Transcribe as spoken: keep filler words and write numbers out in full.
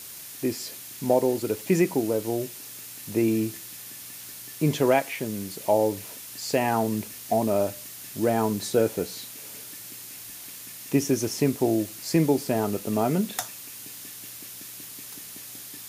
this models at a physical level the interactions of sound on a round surface. This is a simple cymbal sound at the moment.